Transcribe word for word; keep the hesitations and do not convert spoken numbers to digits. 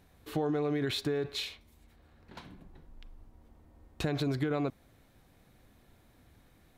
Four millimeter stitch. Tension's good on the